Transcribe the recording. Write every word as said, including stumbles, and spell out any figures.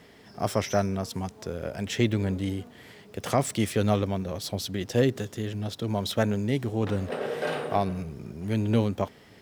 a verstanden ass mat äh, Entschädungen, die getraff gi fir allem an der Sensibilitéit, dat ass du am Sven und Negroden an no ein paar